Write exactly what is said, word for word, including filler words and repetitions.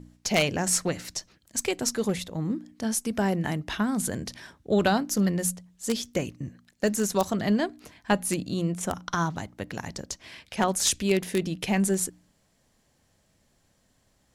Taylor Swift. Es geht das Gerücht um, dass die beiden ein Paar sind oder zumindest sich daten. Letztes Wochenende hat sie ihn zur Arbeit begleitet. Kelce spielt für die Kansas